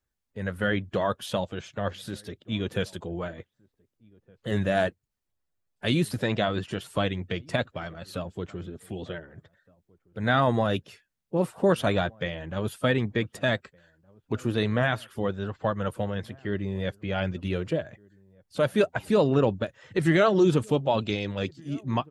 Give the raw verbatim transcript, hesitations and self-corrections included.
in a very dark, selfish, narcissistic, egotistical way. And that I used to think I was just fighting big tech by myself, which was a fool's errand. But now I'm like, well, of course I got banned. I was fighting big tech, which was a mask for the Department of Homeland Security and the F B I and the D O J. So I feel I feel a little bit. If you're gonna lose a football game, like my,